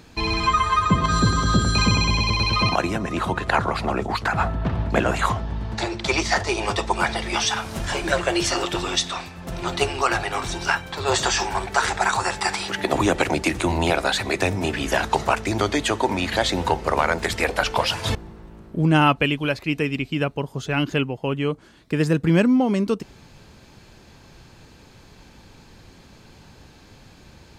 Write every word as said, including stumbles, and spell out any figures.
María me dijo que Carlos no le gustaba. Me lo dijo. Tranquilízate y no te pongas nerviosa. Jaime ha organizado todo esto. No tengo la menor duda. Todo esto es un montaje para joderte a ti. Pues que no voy a permitir que un mierda se meta en mi vida compartiendo techo con mi hija sin comprobar antes ciertas cosas. Una película escrita y dirigida por José Ángel Bojollo que desde el primer momento...